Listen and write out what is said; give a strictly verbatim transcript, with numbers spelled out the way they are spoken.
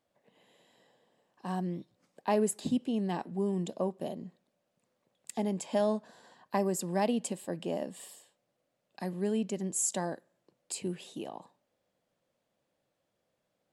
Um, I was keeping that wound open. And until I was ready to forgive, I really didn't start to heal.